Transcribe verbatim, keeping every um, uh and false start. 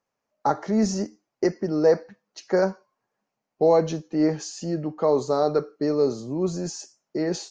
A crise epiléptica pode ter sido causada pelas luzes